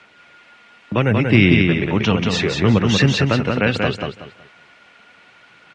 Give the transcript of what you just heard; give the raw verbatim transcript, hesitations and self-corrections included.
Bona nit i benvinguts a l'edició número cent setanta-tres del